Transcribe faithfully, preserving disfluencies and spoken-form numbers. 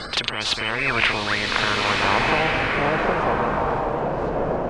to Prosperity, which will land on North Alpha.